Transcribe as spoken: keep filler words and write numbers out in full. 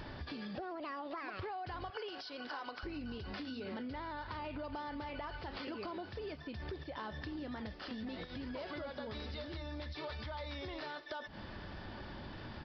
My proud I'm a bleaching, I'm a creamy gear. Man nah hide rub on my doctor. Look how my face it pretty I feel man a see mixing every brother D J kill me throat dry. Me nah stop.